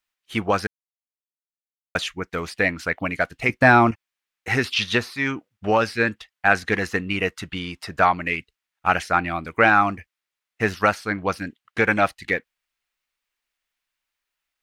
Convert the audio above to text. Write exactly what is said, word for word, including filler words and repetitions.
he wasn't much with those things. Like when he got the takedown, his jiu-jitsu wasn't as good as it needed to be to dominate Adesanya on the ground. His wrestling wasn't good enough to get